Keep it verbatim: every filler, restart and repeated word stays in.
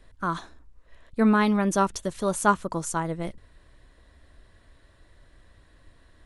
Ah, your mind runs off to the philosophical side of it.